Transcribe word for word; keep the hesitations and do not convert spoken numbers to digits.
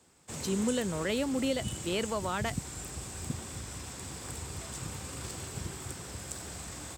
ஜிம்மில் நுழைய முடியல, வேர்வை வாட.